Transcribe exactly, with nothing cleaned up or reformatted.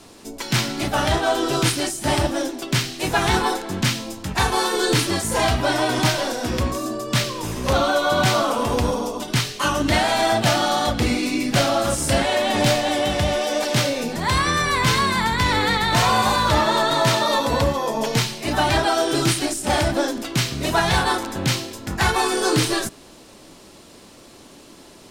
If I ever lose this heaven, if I ever, ever lose this heaven, oh, I'll never be the same. Oh, if I ever lose this heaven, if I ever, ever lose this